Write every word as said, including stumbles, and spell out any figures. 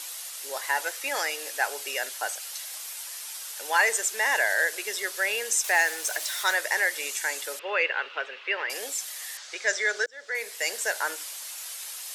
You will have a feeling that will be unpleasant. And why does this matter? Because your brain spends a ton of energy trying to avoid unpleasant feelings, because your lizard brain thinks that un-